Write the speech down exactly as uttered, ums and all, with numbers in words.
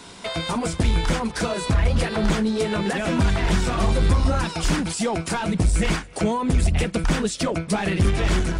I'ma speak dumb cause I ain't got no money and I'm laughing my ass off. All the Bum Live troops, yo, proudly present Quan Music at the fullest, yo, right at his best.